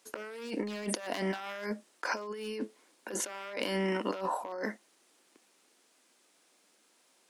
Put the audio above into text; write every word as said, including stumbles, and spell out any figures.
buried near the Anarkali Bazaar in Lahore.